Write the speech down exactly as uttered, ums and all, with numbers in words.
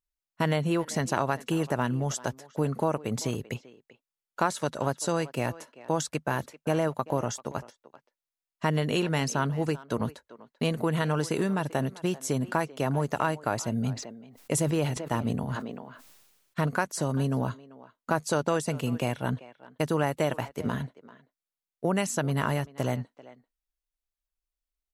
Hänen hiuksensa ovat kiiltävän mustat kuin korpin siipi. Kasvot ovat soikeat, poskipäät ja leuka korostuvat. Hänen ilmeensä on huvittunut, niin kuin hän olisi ymmärtänyt vitsin kaikkia muita aikaisemmin, ja se viehättää minua. Hän katsoo minua, katsoo toisenkin kerran ja tulee tervehtimään. Unessa minä ajattelen,